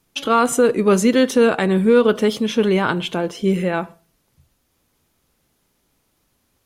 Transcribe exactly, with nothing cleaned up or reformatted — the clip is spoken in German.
Straße übersiedelte eine höhere technische Lehranstalt hierher.